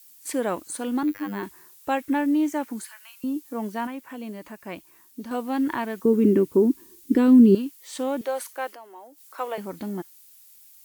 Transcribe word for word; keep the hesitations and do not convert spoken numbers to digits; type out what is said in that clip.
सोराव सलमान खानआ पार्टनारनि जाफुंसारनायनि रंजानाय फालिनो थाखाय धवन आरो गबिन्दखौ गावनि श' दस का दमआव खावलायहरदोंमोन।